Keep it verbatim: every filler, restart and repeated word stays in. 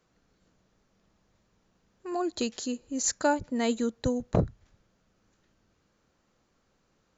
мультики искать на ютуб